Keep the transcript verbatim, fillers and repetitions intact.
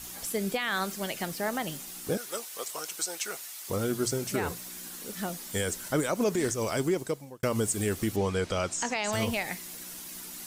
ups and downs when it comes to our money. Yeah, no, that's one hundred percent true. one hundred percent true. Yeah. Oh. Yes. I mean, I would love to hear. So I, we have a couple more comments in here, people and their thoughts. Okay, I so, want to hear.